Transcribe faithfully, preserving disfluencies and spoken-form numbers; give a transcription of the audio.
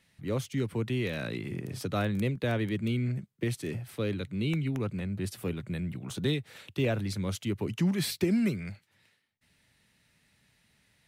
vi også styr på, det er øh, så dejligt nemt. Der er vi ved den ene bedste forælder den ene jul, og den anden bedste forælder den anden jul. Så det, det er der ligesom også styr på. Julestemningen.